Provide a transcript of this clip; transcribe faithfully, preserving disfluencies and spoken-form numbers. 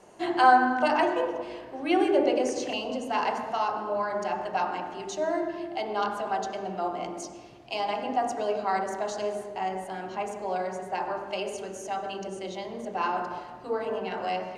Um, but I think really the biggest change is that I've thought more in depth about my future and not so much in the moment. And I think that's really hard, especially as, as um, high schoolers, is that we're faced with so many decisions about who we're hanging out with,